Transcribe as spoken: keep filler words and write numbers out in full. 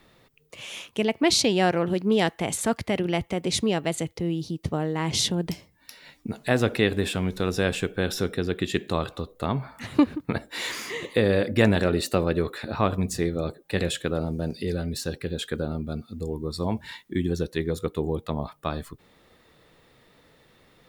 Kérlek, mesélj arról, hogy mi a te szakterületed, és mi a vezetői hitvallásod. Na, ez a kérdés, amitől az első perctől kezdve kicsit tartottam. Generalista vagyok, harminc éve a kereskedelemben, élelmiszerkereskedelemben dolgozom. Ügyvezető igazgató voltam a pályafut.